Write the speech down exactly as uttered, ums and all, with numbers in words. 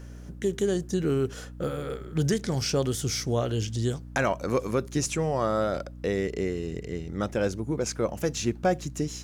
Quel a été le, euh, le déclencheur de ce choix, allais-je dire ? Alors, v- votre question euh, est, est, est, m'intéresse beaucoup parce que, en fait, j'ai pas quitté